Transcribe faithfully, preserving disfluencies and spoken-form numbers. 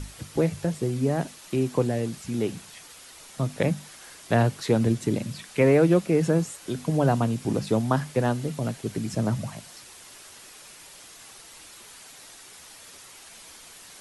respuesta sería eh, con la del silencio, ¿ok? La acción del silencio. Creo yo que esa es como la manipulación más grande con la que utilizan las mujeres.